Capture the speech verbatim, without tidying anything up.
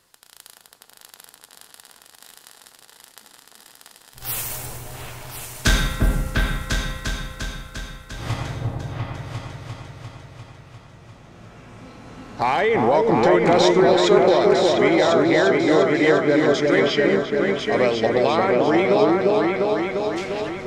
Hi, and welcome to Industrial Surplus. We are here to do a video demonstration of a LeBlanc Regal